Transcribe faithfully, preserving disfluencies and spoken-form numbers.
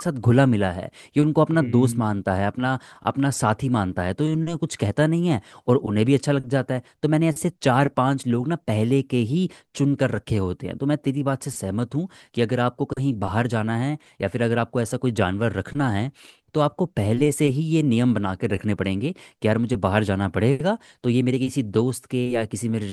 साथ घुला मिला है, ये उनको अपना दोस्त हम्म। मानता है, अपना अपना साथी मानता है, तो उन्हें कुछ कहता नहीं है और उन्हें भी अच्छा लग जाता है। तो मैंने ऐसे चार पांच लोग ना पहले के ही चुन कर रखे होते हैं। तो मैं तेरी बात से सहमत हूँ कि अगर आपको कहीं बाहर जाना है या फिर अगर आपको ऐसा कोई जानवर रखना है तो आपको पहले से ही ये नियम बना के रखने पड़ेंगे कि यार मुझे बाहर जाना पड़ेगा तो ये मेरे किसी दोस्त के या किसी मेरे